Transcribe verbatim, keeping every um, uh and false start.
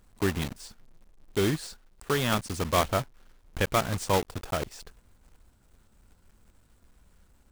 Ingredients: goose, three ounces of butter, pepper and salt to taste.